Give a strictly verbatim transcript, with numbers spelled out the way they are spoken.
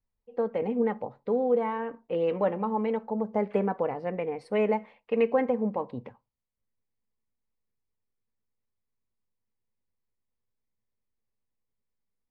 ¿Tenés una postura? Eh, bueno, más o menos cómo está el tema por allá en Venezuela, que me cuentes un poquito.